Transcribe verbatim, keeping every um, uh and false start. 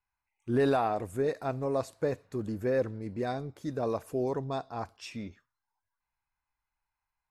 Le larve hanno l'aspetto di vermi bianchi dalla forma a C.